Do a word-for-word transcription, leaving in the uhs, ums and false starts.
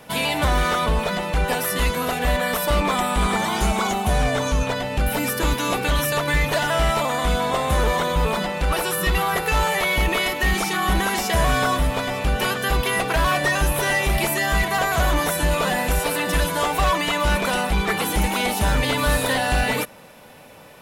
Que não, eu segurei nessa mão. Fiz tudo pelo seu perdão, mas você me largou e me deixou no chão. Tô tão quebrado, eu sei que cê ainda ama o seu ex. Suas mentiras não vão me matar, porque sinto que já me matei.